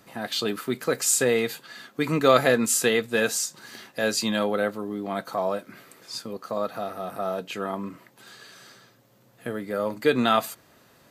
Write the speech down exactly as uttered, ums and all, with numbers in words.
Actually, if we click save, we can go ahead and save this as, you know, whatever we want to call it. So we'll call it ha ha ha drum. Here we go. Good enough.